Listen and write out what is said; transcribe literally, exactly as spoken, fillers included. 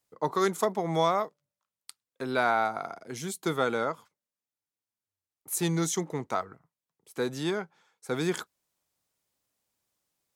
Encore une fois, pour moi, la juste valeur, c'est une notion comptable. C'est-à-dire, ça veut dire